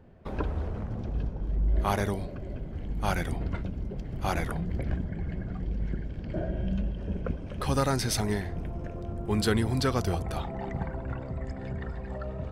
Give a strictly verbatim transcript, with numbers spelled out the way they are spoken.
아래로, 아래로, 아래로. 커다란 세상에 온전히 혼자가 되었다.